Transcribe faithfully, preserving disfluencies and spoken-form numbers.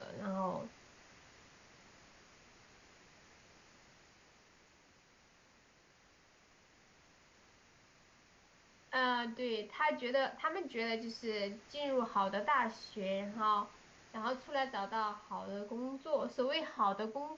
然后呃，对，他觉得他们觉得就是进入好的大学，然后然后出来找到好的工作。所谓好的工